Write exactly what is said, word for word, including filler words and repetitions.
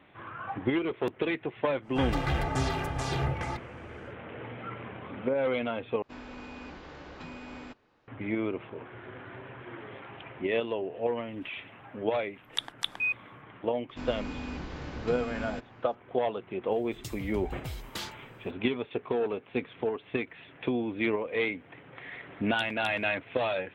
Beautiful, three to five blooms. Very nice. Beautiful. Yellow, orange, white, long stems. Very nice, top quality. It's always for you. Just give us a call at six four six, two zero eight, nine nine nine five.